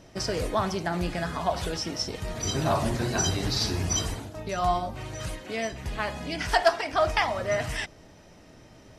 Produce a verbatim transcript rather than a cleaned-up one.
那时候也忘记当面跟他好好说谢谢。你跟老公分享这件事吗？有，因为他因为他都会偷看我的